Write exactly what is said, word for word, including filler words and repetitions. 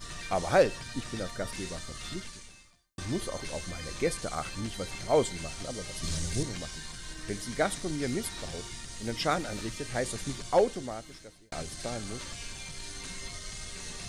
Aber halt, ich bin als Gastgeber verpflichtet. Ich muss auch auf meine Gäste achten, nicht was sie draußen machen, aber was sie in meiner Wohnung machen. Wenn ein Gast von mir Mist baut und einen Schaden anrichtet, heißt das nicht automatisch, dass er alles zahlen muss.